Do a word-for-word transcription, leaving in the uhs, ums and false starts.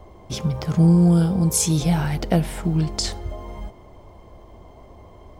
sich mit Ruhe und Sicherheit erfüllt.